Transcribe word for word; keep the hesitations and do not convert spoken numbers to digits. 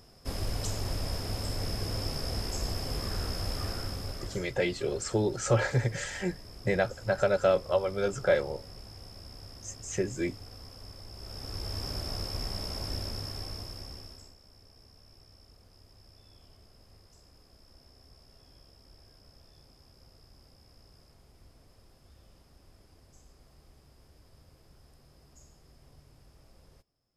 決めた以上、そう、それ、ね、な、なかなかあんまり無駄遣いをせず、